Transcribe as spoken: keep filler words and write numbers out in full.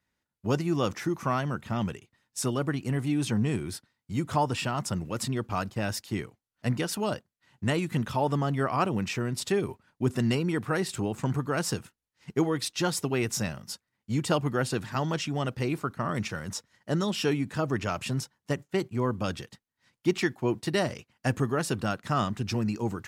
Whether you love true crime or comedy, celebrity interviews or news, you call the shots on what's in your podcast queue. And guess what? Now you can call them on your auto insurance too, with the Name Your Price tool from Progressive. It works just the way it sounds. You tell Progressive how much you want to pay for car insurance, and they'll show you coverage options that fit your budget. Get your quote today at progressive dot com to join the over